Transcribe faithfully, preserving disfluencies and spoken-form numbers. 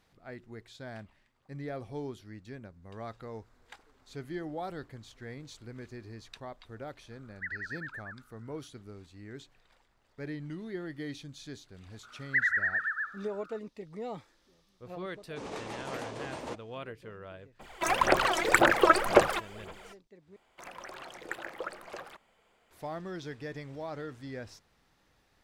eight Wixsan in the El Hos region of Morocco. Severe water constraints limited his crop production and his income for most of those years, but a new irrigation system has changed that. Before it took an hour and a half for the water to arrive, ten minutes. Farmers are getting water via